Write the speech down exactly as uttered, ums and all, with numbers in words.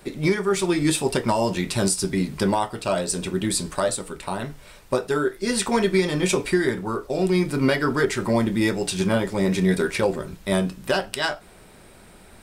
Universally useful technology tends to be democratized and to reduce in price over time, but there is going to be an initial period where only the mega rich are going to be able to genetically engineer their children, and that gap